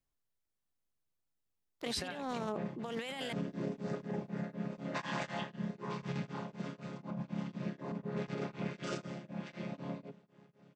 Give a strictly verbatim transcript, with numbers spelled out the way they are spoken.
Prefiero o sea, volver a la...